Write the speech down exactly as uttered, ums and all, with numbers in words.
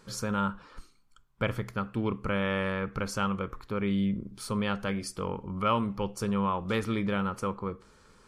Sena, perfektná túr pre, pre Sunweb, ktorý som ja takisto veľmi podceňoval, bez lídra na celkovej